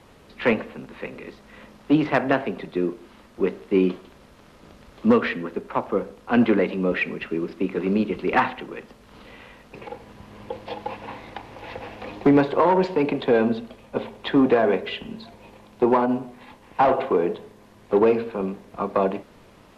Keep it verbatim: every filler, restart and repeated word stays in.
strengthen the fingers. These have nothing to do with the motion, with the proper undulating motion, which we will speak of immediately afterwards. We must always think in terms of two directions. The one outward, away from our body,